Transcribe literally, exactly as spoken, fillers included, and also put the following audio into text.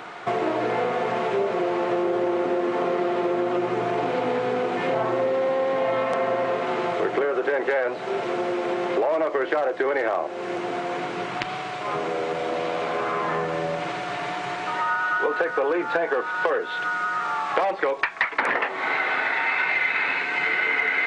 We're clear of the tin cans. Low enough for a shot at two anyhow. We'll take the lead tanker first. Downscope.